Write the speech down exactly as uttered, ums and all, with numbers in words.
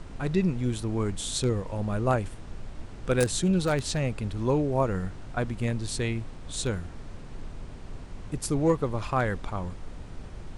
I didn't use the word sir all my life, but as soon as I sank into low water, I began to say sir. It's the work of a higher power.